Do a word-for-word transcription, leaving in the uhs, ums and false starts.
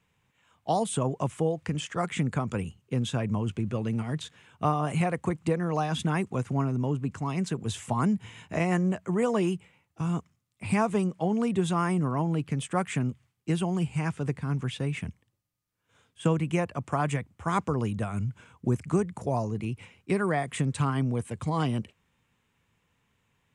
Also, a full construction company inside Mosby Building Arts. Uh, had a quick dinner last night with one of the Mosby clients. It was fun. And really, uh, having only design or only construction is only half of the conversation. So to get a project properly done with good quality interaction time with the client